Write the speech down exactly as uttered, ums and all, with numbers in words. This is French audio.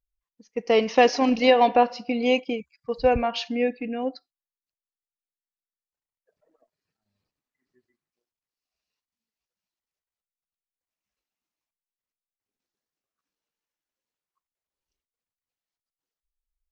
Est-ce que tu as une façon de lire en particulier qui, qui pour toi marche mieux qu'une autre?